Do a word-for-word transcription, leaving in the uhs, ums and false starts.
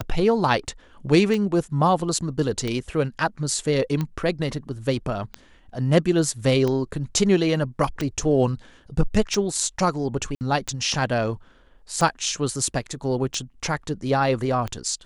a pale light, waving with marvelous mobility through an atmosphere impregnated with vapour, a nebulous veil continually and abruptly torn, a perpetual struggle between light and shadow. Such was the spectacle which attracted the eye of the artist.